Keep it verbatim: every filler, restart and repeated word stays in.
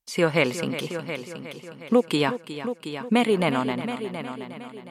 Sio Helsinki. Lukija Meri Nenonen.